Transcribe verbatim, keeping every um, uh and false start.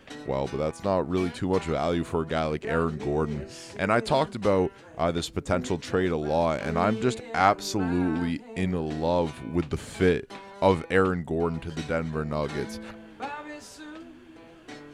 well, but that's not really too much value for a guy like Aaron Gordon. And I talked about uh, this potential trade a lot, and I'm just absolutely in love with the fit of Aaron Gordon to the Denver Nuggets.